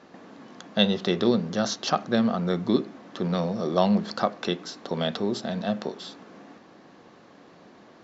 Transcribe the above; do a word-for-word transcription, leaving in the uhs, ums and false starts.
And if they don't, just chuck them under good to know along with cupcakes, tomatoes and apples.